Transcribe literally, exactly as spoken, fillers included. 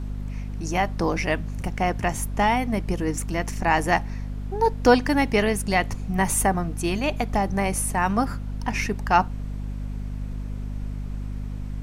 Я тоже. Какая простая на первый взгляд фраза. Но только на первый взгляд. На самом деле это одна из самых ошибок